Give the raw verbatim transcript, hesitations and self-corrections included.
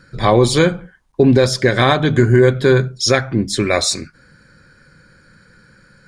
Pause, um das gerade Gehörte sacken zu lassen.